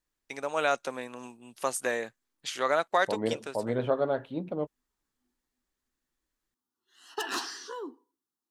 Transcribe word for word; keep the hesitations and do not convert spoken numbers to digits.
Tem que dar uma olhada também, não, não faço ideia. Acho que joga na quarta Palmeiras, ou quinta. Palmeiras joga na quinta, meu.